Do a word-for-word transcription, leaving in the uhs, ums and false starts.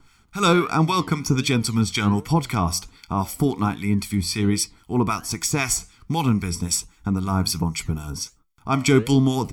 Hello and welcome to the Gentleman's Journal podcast, our fortnightly interview series all about success, modern business and the lives of entrepreneurs. I'm Joe Bullmore,